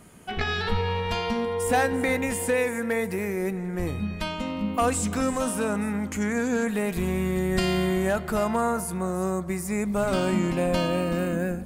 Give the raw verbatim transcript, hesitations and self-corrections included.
Sen beni sevmedin mi? Aşkımızın külleri yakamaz mı bizi böyle?